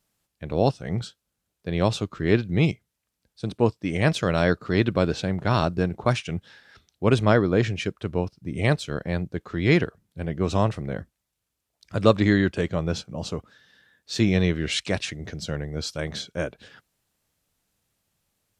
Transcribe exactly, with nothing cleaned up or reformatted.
and all things, then he also created me. Since both the answer and I are created by the same God, then question, what is my relationship to both the answer and the creator? And it goes on from there. I'd love to hear your take on this and also see any of your sketching concerning this. Thanks, Ed.